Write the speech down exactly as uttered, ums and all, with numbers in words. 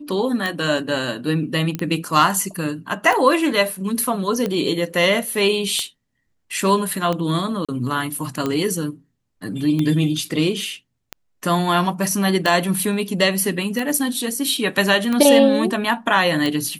autor, né, da, da, do M- da M P B clássica. Até hoje ele é muito famoso, ele, ele até fez show no final do ano, lá em Fortaleza, do, em dois mil e vinte e três. Então é uma personalidade, um filme que deve ser bem interessante de assistir, apesar de não ser muito Sim. a minha praia, né, de assistir